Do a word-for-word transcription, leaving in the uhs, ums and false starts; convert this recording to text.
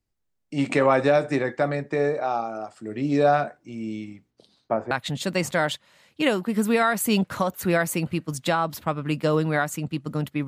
y que vayas directamente a Florida y pase. Action. Should they start, you know, because we are seeing cuts, we are seeing people's jobs probably going, we are seeing people going to be